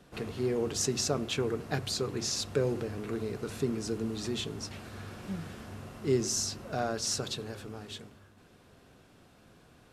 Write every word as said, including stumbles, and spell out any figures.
You can hear or to see some children absolutely spellbound looking at the fingers of the musicians mm. is uh, such an affirmation.